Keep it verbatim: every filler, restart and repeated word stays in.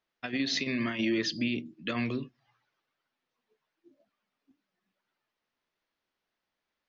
Have you seen my USB dongle?